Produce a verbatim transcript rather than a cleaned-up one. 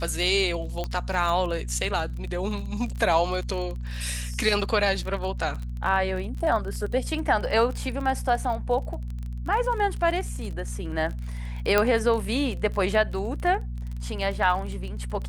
fazer ou voltar pra aula, sei lá, me deu um, um trauma, eu tô criando coragem pra voltar. Ah, eu entendo, super te entendo. Eu tive uma situação um pouco mais ou menos parecida, assim, né? Eu resolvi, depois de adulta, tinha já uns vinte e pouquinhos